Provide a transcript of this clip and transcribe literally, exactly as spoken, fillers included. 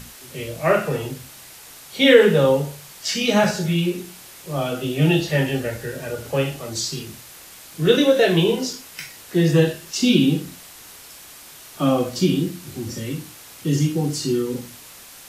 okay, our claim. Here, though, t has to be uh, the unit tangent vector at a point on C. Really what that means is that t of t, you can say, is equal to